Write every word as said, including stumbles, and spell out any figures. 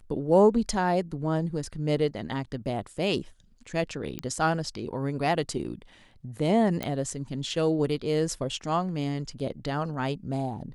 But woe betide the one who has committed an act of bad faith, treachery, dishonesty, or ingratitude. Then Edison can show what it is for a strong man to get downright mad.